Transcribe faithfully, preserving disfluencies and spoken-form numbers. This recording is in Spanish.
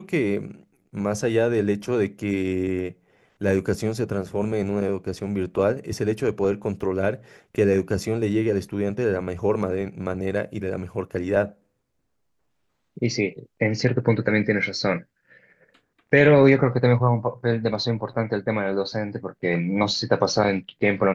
que más allá del hecho de que la educación se transforme en una educación virtual, es el hecho de poder controlar que la educación le llegue al estudiante de la mejor made- manera y de la mejor calidad. Y sí, en cierto punto también tienes razón. Pero yo creo que también juega un papel demasiado importante el tema del docente, porque no sé si te ha pasado en tu tiempo en la